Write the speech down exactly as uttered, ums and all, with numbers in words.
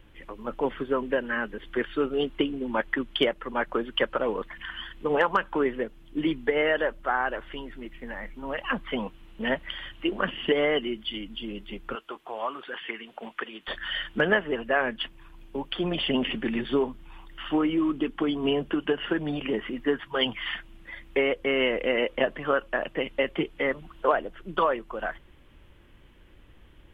É uma confusão danada, as pessoas não entendem uma, o que é para uma coisa e o que é para outra. Não é uma coisa libera para fins medicinais, não é assim, né? Tem uma série de, de, de protocolos a serem cumpridos, mas na verdade o que me sensibilizou foi o depoimento das famílias e das mães. É, é, é, é, é, é, é, é, é, olha, dói o coração.